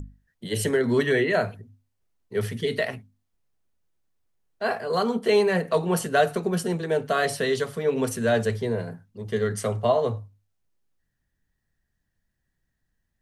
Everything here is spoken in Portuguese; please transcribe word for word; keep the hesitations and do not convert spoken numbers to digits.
E esse mergulho aí, ó, eu fiquei até. Ah, lá não tem, né? Algumas cidades estão começando a implementar isso aí. Já fui em algumas cidades aqui na, no interior de São Paulo.